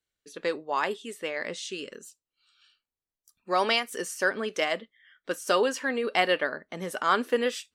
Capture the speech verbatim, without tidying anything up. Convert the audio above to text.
about why he's there as she is. Romance is certainly dead, but so is her new editor and his unfinished